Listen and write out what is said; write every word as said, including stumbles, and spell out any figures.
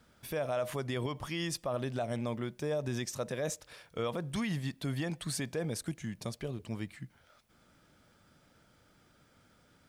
faire à la fois des reprises, parler de la reine d'Angleterre, des extraterrestres. Euh, en fait, d'où ils te viennent tous ces thèmes ? Est-ce que tu t'inspires de ton vécu ?